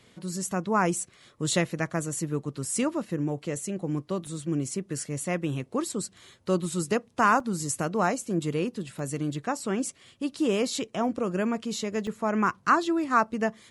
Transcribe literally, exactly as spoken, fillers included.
dos estaduais. O chefe da Casa Civil, Guto Silva, afirmou que, assim como todos os municípios recebem recursos, todos os deputados estaduais têm direito de fazer indicações e que este é um programa que chega de forma ágil e rápida